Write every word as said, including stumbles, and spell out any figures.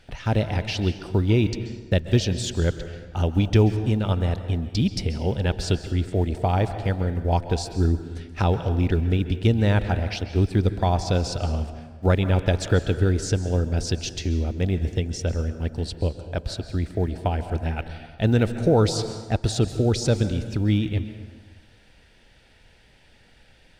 how to actually create that vision script. Uh, we dove in on that in detail in episode three forty-five. Cameron walked us through how a leader may begin that, how to actually go through the process of writing out that script, a very similar message to uh, many of the things that are in Michael's book, episode three forty-five for that. And then, of course, episode four seventy-three,